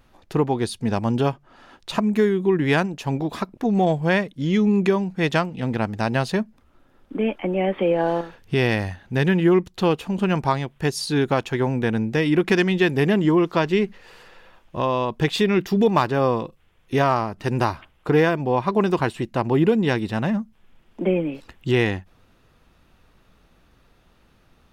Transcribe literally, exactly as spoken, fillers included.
들어보겠습니다. 먼저 참교육을 위한 전국 학부모회 이윤경 회장 연결합니다. 안녕하세요. 네, 안녕하세요. 예, 내년 이월부터 청소년 방역 패스가 적용되는데 이렇게 되면 이제 내년 이월까지 어, 백신을 두 번 맞아야 된다. 그래야 뭐 학원에도 갈 수 있다. 뭐 이런 이야기잖아요. 네. 예.